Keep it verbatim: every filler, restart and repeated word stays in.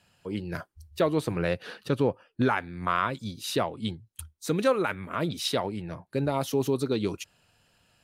应啊，叫做什么嘞？叫做懒蚂蚁效应。什么叫懒蚂蚁效应呢？跟大家说说这个有趣